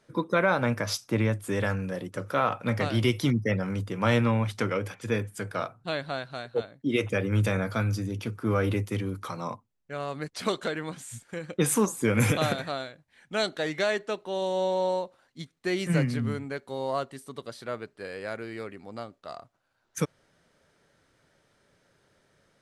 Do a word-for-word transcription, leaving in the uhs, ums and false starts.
そこからなんか知ってるやつ選んだりとか、なんか履はい。歴みたいなの見て、前の人が歌ってたやつとかはいはいはいはい。入れたりみたいな感じで曲は入れてるかな。いやー、めっちゃわかります。え、そうっすよね。はいはい。なんか意外とこう、行っていざ自うん。分でこう、アーティストとか調べてやるよりもなんか、